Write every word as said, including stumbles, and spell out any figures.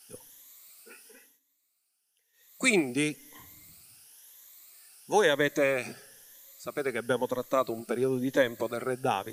Quindi voi avete, sapete che abbiamo trattato un periodo di tempo del re David,